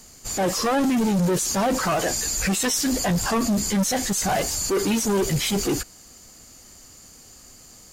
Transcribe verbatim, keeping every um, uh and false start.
By chlorinating this byproduct, persistent and potent insecticides were easily and cheaply